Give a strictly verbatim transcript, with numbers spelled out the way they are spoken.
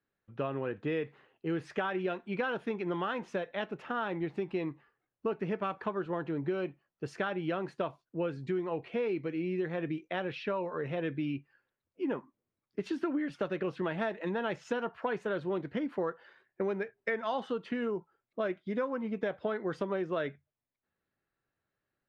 done what it did. It was Scotty Young. You got to think in the mindset at the time, you're thinking, look, the hip hop covers weren't doing good. The Scotty Young stuff was doing okay, but it either had to be at a show or it had to be, you know, it's just the weird stuff that goes through my head. And then I set a price that I was willing to pay for it. And when the, and also too, like, you know, when you get that point where somebody's like,